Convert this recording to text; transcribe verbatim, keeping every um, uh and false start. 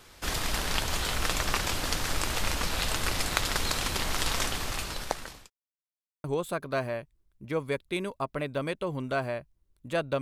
ਹੋ ਸਕਦਾ ਹੈ, ਜੋ ਵਿਅਕਤੀ ਨੂੰ ਆਪਣੇ ਦਮੇ ਤੋਂ ਹੁੰਦਾ ਹੈ, ਜਾਂ ਦਮੇ